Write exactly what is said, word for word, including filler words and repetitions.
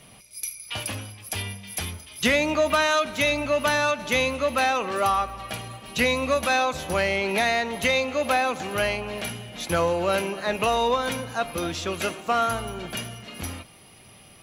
Jingle bell, jingle bell, jingle bell rock. Jingle bells swing and jingle bells ring. Snowing and blowing up bushels of fun.